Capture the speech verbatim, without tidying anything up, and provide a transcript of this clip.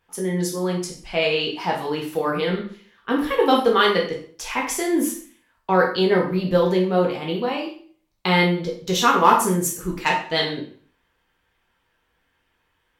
and is willing to pay heavily for him. I'm kind of of the mind that the Texans are in a rebuilding mode anyway, and Deshaun Watson's who kept them